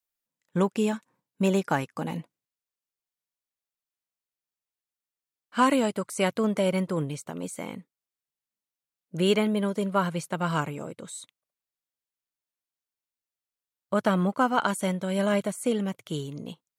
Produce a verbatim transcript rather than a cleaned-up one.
Lukija Mili Kaikkonen. Harjoituksia tunteiden tunnistamiseen. Viiden minuutin vahvistava harjoitus. Ota mukava asento ja laita silmät kiinni.